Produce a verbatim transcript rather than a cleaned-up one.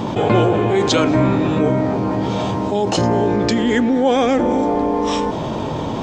Mỗi trần một hộp hồn đi mua